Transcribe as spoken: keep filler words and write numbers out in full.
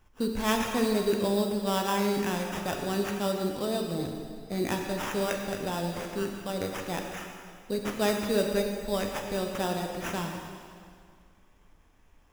He passed under the old wrought-iron arch that once held an oil lamp, and up a short but rather steep flight of steps, which led to a brick porch built out at the side.